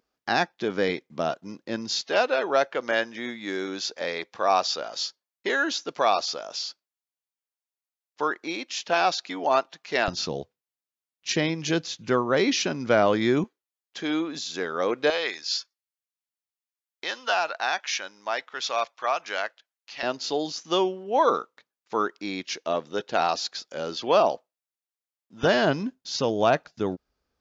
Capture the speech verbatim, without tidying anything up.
Activate button, instead I recommend you use a process. Here's the process. For each task you want to cancel, change its duration value to zero days. In that action, Microsoft Project cancels the work for each of the tasks as well. Then select the